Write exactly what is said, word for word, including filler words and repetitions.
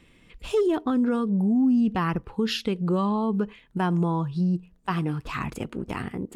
پی آن را گویی بر پشت گاو و ماهی بنا کرده بودند.